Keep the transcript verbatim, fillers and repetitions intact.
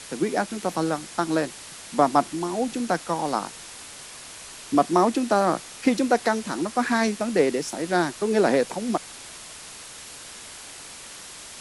thì huyết áp chúng ta tăng lên, tăng lên và mạch máu chúng ta co lại. Mạch máu chúng ta khi chúng ta căng thẳng nó có hai vấn đề để xảy ra, có nghĩa là hệ thống mạch